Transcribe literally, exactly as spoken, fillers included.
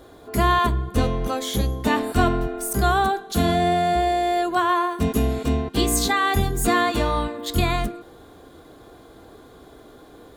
K do koszyka hop skoczyła i z szarym zajączkiem